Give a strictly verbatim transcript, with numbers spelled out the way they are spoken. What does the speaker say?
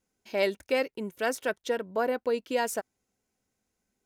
Health care infrastructure बऱ्या पैकी आसा.